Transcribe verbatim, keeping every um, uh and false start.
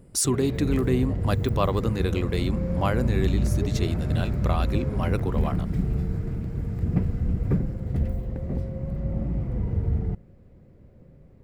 സുഡേറ്റുകളുടെയും മറ്റ് പർവതനിരകളുടെയും മഴനിഴലിൽ സ്ഥിതിചെയ്യുന്നതിനാൽ പ്രാഗിൽ മഴ കുറവാണ്.